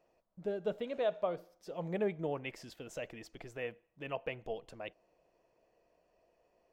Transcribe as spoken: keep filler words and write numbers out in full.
The the thing about both... So I'm going to ignore Nix's for the sake of this because they're they're not being bought to make...